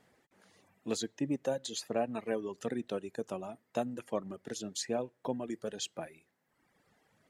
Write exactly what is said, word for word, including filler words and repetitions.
Les activitats es faran arreu del territori català tant de forma presencial com a l'hiperespai.